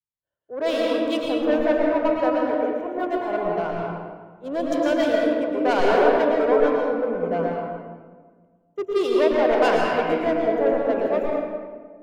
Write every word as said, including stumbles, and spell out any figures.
올해 이분기 경찰청 사망자는 이십삼 명에 달합니다. 이는 지난해 이분기보다 여섯 명 늘어난 수준입니다. 특히 이번 달에만 백일 년 경찰청장에서